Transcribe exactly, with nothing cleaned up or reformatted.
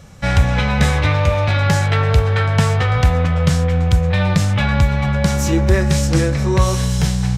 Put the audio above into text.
Тебе светло